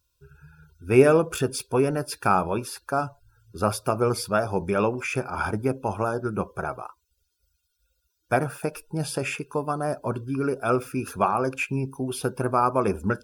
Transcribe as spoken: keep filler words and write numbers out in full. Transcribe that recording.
Vyjel před spojenecká vojska, zastavil svého bělouše a hrdě pohlédl doprava. Perfektně sešikované oddíly elfích válečníků se trvávaly v mlčení